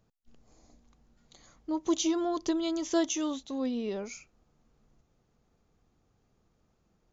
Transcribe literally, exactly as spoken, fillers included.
ну почему ты мне не сочувствуешь